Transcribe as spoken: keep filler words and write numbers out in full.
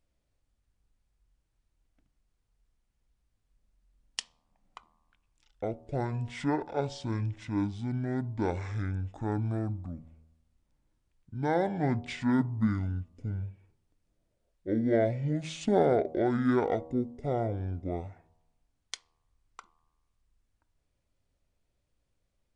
Akwankyerɛ asɛnkyerɛdze no da ahenkra no do. N'ano kyerɛ benkum. Ɔwɔ ahosu a ɔyɛ akokɔangwa.